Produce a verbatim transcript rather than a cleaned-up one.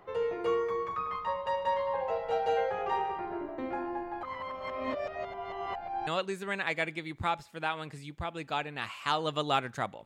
You know what, Lisa Rinna, I got to give you props for that one because you probably got in a hell of a lot of trouble.